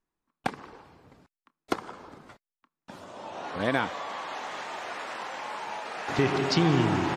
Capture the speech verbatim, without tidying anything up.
Buena. fifteen.